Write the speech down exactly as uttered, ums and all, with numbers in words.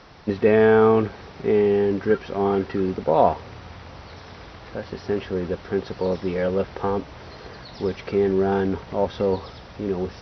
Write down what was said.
is down and drips onto the ball. So that's essentially the principle of the airlift pump, which can run also, you know, with